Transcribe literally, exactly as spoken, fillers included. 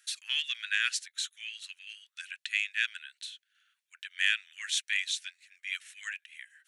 all the monastic schools of old that attained eminence would demand more space than can be afforded here.